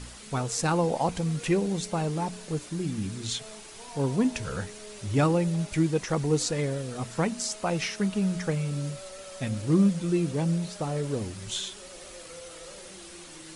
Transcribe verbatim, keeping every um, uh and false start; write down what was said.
while sallow autumn fills thy lap with leaves, or winter, yelling through the troublous air, affrights thy shrinking train, and rudely rends thy robes.